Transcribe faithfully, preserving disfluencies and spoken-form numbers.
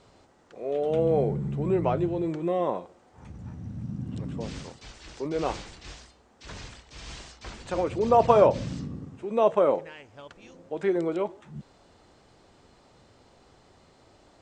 오, 돈을 많이 버는구나. 아, 좋았어. 돈 내놔. 잠깐만, 존나 아파요. 존나 아파요. 어떻게 된 거죠?